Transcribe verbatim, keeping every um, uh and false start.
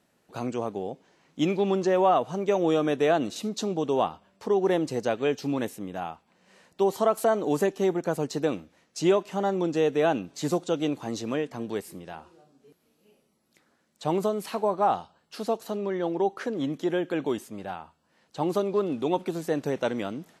강조하고 인구 문제와 환경오염에 대한 심층 보도와 프로그램 제작을 주문했습니다. 또 설악산 오색 케이블카 설치 등 지역 현안 문제에 대한 지속적인 관심을 당부했습니다. 정선 사과가 추석 선물용으로 큰 인기를 끌고 있습니다. 정선군 농업기술센터에 따르면